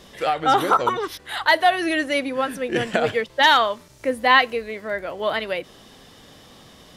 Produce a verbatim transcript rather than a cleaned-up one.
I was with him. I thought I was gonna say if you want something done, yeah. do it yourself, because that gives me vertigo. Well, anyway.